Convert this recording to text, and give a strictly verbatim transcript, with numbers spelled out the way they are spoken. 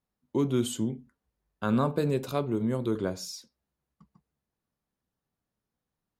Au-dessous, un impénétrable mur de glace.